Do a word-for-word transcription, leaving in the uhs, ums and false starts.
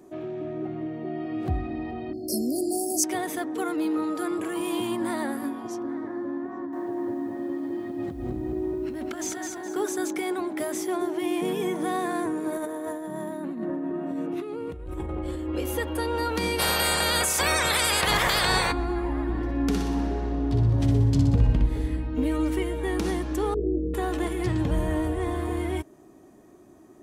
Camino descalza por mi mundo en ruinas. Me pasan cosas que nunca se olvidan. Me hice tan amiga de la soledad. Me olvidé de todo del ver.